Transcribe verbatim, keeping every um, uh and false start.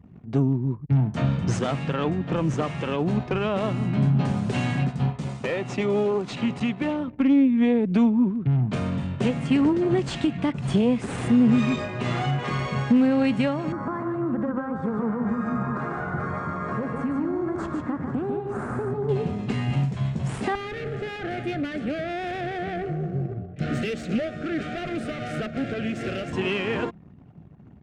жду. Завтра утром, завтра утром эти улочки тебя приведут. Эти улочки так тесны, мы уйдем по ним вдвоем. Эти улочки как песни в старом городе моем. Здесь в мокрых парусах запутались рассвет.